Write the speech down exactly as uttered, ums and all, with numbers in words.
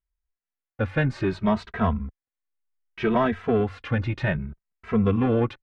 Offences must come. July fourth twenty ten. From the Lord,